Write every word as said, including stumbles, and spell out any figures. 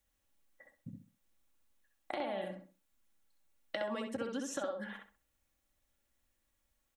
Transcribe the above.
É, é uma introdução.